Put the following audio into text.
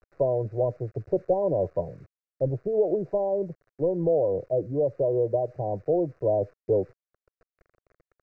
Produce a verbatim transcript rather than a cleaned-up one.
Phones wants us to put down our phones. And to see what we find, learn more at uscellular.com forward slash built.